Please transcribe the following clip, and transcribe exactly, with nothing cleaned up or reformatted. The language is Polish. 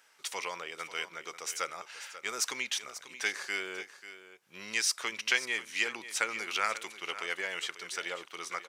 tworzone jeden do jednego ta scena i ona jest komiczna. I tych nieskończenie wielu celnych żartów, które pojawiają się w tym serialu, które znakomicie